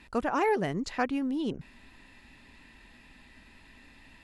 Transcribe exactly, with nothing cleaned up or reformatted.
Go to Ireland? How do you mean?